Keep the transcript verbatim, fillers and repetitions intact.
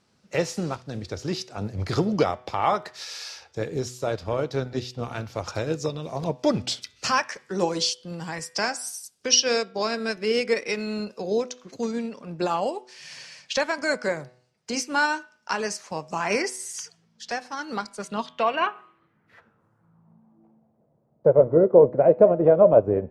Essen macht nämlich das Licht an im Grugapark. Der ist seit heute nicht nur einfach hell, sondern auch noch bunt. Parkleuchten heißt das. Büsche, Bäume, Wege in Rot, Grün und Blau. Stefan Göke, diesmal alles vor Weiß. Stefan, macht's das noch doller? Stefan Göke, und gleich kann man dich ja noch mal sehen.